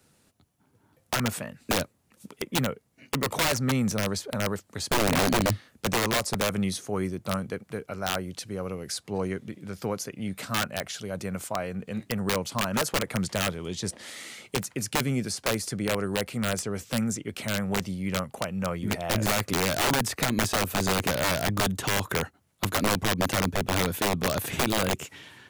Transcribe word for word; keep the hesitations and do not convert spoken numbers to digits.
I'm a fan. Yeah. You know, it requires means, and I res- and I re- respect that. But there are lots of avenues for you that don't that, that allow you to be able to explore your, the thoughts that you can't actually identify in, in, in real time. That's what it comes down to. It's just it's it's giving you the space to be able to recognize there are things that you're carrying with you you don't quite know you have. Exactly. Yeah. I would count myself as like a, a good talker. I've got no problem telling people how I feel, but I feel like